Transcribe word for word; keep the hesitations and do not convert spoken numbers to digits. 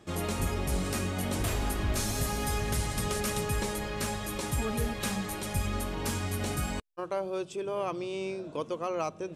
ঘটনাটা হয়েছিল, আমি গতকাল রাতে